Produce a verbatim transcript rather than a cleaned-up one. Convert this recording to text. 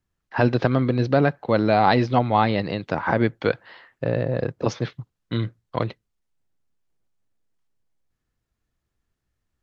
هل ده تمام بالنسبة لك ولا عايز نوع معين انت حابب؟ آه، تصنيف. امم قولي.